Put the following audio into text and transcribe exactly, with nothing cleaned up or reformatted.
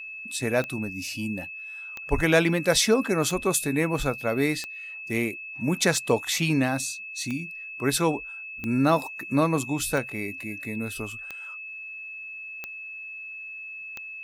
será tu medicina. Porque la alimentación que nosotros tenemos a través de muchas toxinas, ¿sí? Por eso no, no nos gusta que, que, que nuestros